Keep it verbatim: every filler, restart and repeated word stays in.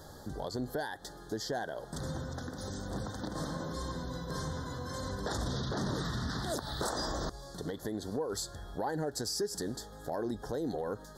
was in fact the Shadow. To make things worse, Reinhardt's assistant, Farley Claymore,